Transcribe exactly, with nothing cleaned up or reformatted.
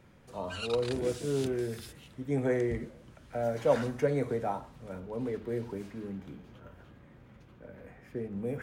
啊，我我是一定会呃照我们专业回答啊，我们也不会回避问题啊，呃，所以你们